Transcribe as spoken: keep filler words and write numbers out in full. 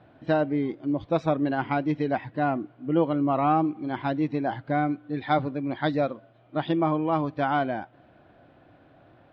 كتاب المختصر من أحاديث الأحكام بلوغ المرام من أحاديث الأحكام للحافظ ابن حجر رحمه الله تعالى.